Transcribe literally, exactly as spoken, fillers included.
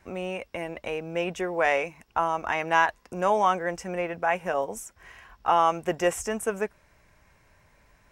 me in a major way. Um, I am not no longer intimidated by hills. Um, the distance of the